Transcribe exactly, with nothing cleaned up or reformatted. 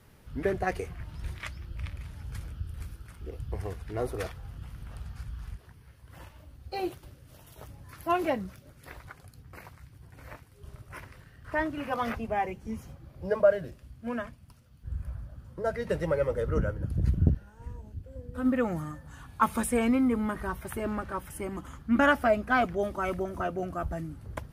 免打开。嗯哼，拿出来。Eh, Sangan. Tangil ka bang tibare kisi. Nambare de. Muna. Ngaki tente manyama kai bro damina. Kambiro wa. Afase ninde maka afase maka afase ma. Mbara fa enkai bonko ai bonko ai bonko apani.